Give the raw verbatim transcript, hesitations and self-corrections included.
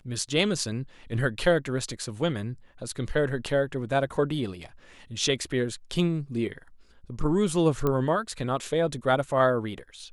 Miss Jameson, in her Characteristics of Women, has compared her character with that of Cordelia in Shakespeare's King Lear. The perusal of her remarks cannot fail to gratify our readers.